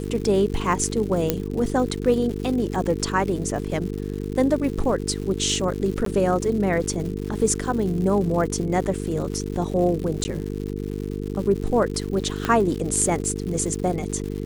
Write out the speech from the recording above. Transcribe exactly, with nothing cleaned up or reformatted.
After Dave passed away without bringing any other tidings of him than the report which shortly prevailed in Meryton of his coming no more to Netherfield the whole winter. A report which highly incensed Missus Bennet,